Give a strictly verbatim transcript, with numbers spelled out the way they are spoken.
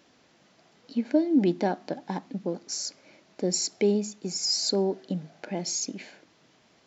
Even without the artworks the space is so impressive